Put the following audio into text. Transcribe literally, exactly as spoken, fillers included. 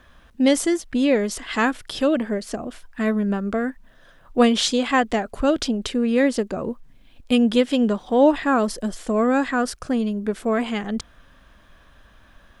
Missus Beers half killed herself, I remember, when she had that quilting two years ago, in giving the whole house a thorough house cleaning beforehand.